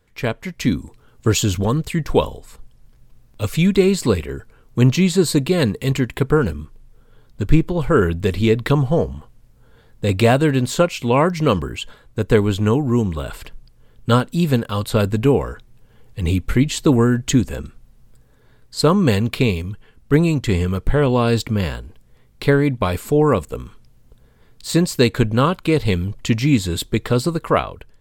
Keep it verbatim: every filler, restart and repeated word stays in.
chapter two, verses one through twelve. A few days later, when Jesus again entered Capernaum, the people heard that he had come home. They gathered in such large numbers that there was no room left, not even outside the door, and he preached the word to them. Some men came, bringing to him a paralyzed man, carried by four of them. Since they could not get him to Jesus because of the crowd,